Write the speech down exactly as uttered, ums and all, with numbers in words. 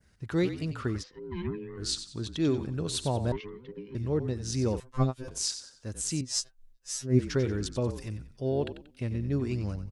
The great increase was due in no small measure to the inordinate zeal for profits that seized slave traders both in Old and in New England.